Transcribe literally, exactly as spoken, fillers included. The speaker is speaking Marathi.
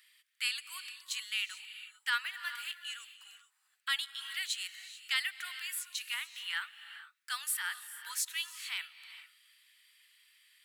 तेलुगूत जिल्लेडू, तामिळमध्ये इरुक्कू आणि इंग्रजीत कॅलोट्रोपिस जिगॅन्टिया कंसात बोस्ट्रिंग हेम्प.